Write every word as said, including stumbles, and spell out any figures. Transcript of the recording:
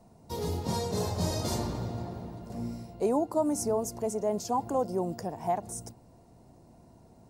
E U-Kommissionspräsident Jean-Claude Juncker herzt